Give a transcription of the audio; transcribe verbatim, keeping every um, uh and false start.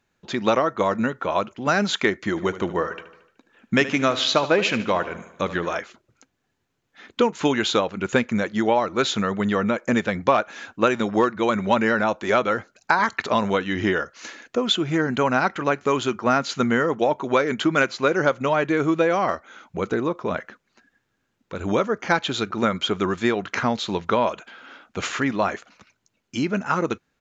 let our gardener God landscape you with the Word, making a salvation garden of your life. Don't fool yourself into thinking that you are a listener when you are not anything but letting the Word go in one ear and out the other. Act on what you hear. Those who hear and don't act are like those who glance in the mirror, walk away, and two minutes later have no idea who they are, what they look like. But whoever catches a glimpse of the revealed counsel of God, the free life, even out of the